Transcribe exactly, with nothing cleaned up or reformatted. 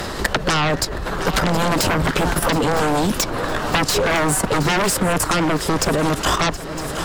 about the community of the people from Inuit, which is a very small town located in the top